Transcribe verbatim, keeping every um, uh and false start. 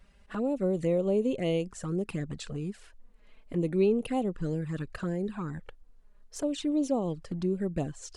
However, there lay the eggs on the cabbage leaf, and the green caterpillar had a kind heart, so she resolved to do her best.